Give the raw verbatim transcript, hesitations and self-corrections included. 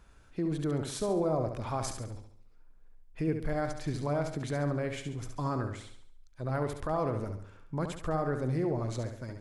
He was doing so well at the hospital. He had passed his last examination with honors, and I was proud of him, much prouder than he was, I think.